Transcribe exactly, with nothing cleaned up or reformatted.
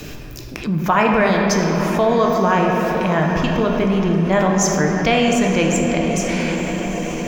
vibrant and full of life, and people have been eating nettles for days and days and days.